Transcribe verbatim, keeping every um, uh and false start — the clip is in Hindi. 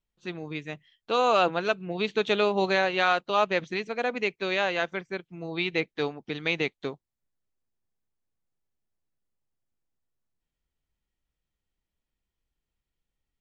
सी मूवीज हैं। तो अ, मतलब मूवीज तो चलो हो गया, या तो आप वेब सीरीज वगैरह भी देखते हो, या या फिर सिर्फ मूवी देखते हो, फिल्में ही देखते हो?